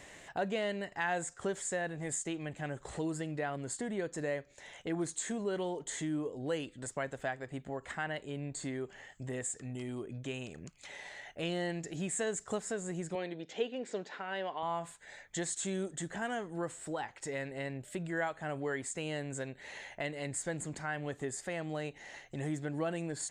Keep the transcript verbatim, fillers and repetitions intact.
Again, as Cliff said in his statement kind of closing down the studio today, it was too little too late, despite the fact that people were kind of into this new game. And he says, Cliff says that he's going to be taking some time off just to to kind of reflect and, and figure out kind of where he stands and, and, and spend some time with his family. You know, he's been running the